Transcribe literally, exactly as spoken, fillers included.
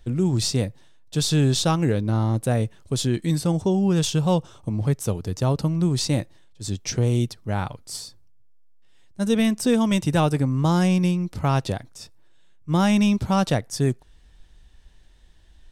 路线，就是商人啊在或是运送货物的时候我们会走的交通路线，就是 trade routes。 那这边最后面提到这个 mining project， mining project 是